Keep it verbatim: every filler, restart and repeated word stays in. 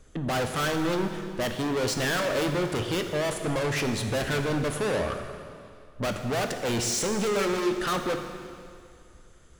by finding that he was now able to hit off the motions better than before. But what a singularly compli-